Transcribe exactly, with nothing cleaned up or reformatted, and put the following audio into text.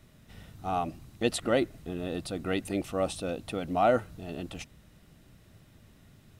Um, it's great, and it's a great thing for us to, to admire and, and to